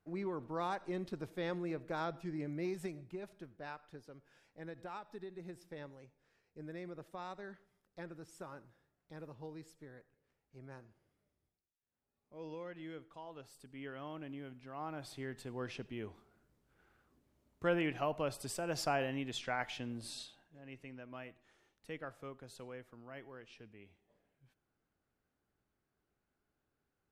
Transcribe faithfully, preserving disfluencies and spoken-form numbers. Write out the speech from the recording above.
We were brought into the family of God through the amazing gift of baptism and adopted into his family. In the name of the Father, and of the Son, and of the Holy Spirit. Amen. Oh Lord, you have called us to be your own, and you have drawn us here to worship you. Pray that you'd help us to set aside any distractions, anything that might take our focus away from right where it should be.